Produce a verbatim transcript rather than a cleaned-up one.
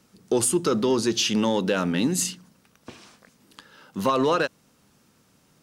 o sută douăzeci și nouă de amenzi, valoarea